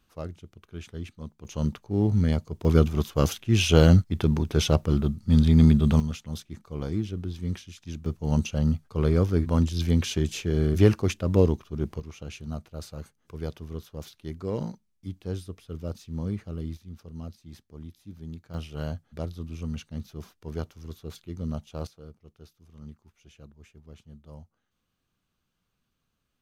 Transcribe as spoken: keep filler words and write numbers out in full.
fakt, że podkreślaliśmy od początku, my jako powiat wrocławski, że, i to był też apel do, między innymi do dolnośląskich kolei, żeby zwiększyć liczbę połączeń kolejowych, bądź zwiększyć wielkość taboru, który porusza się na trasach powiatu wrocławskiego. I też z obserwacji moich, ale i z informacji z policji wynika, że bardzo dużo mieszkańców powiatu wrocławskiego na czas protestów rolników przesiadło się właśnie do